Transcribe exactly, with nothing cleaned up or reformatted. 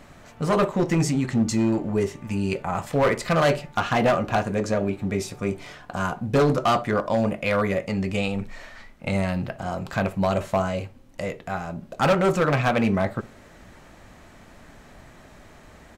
There's a lot of cool things that you can do with the uh, fort. It's kind of like a hideout in Path of Exile, where you can basically uh, build up your own area in the game and um, kind of modify it. Uh, I don't know if they're going to have any micro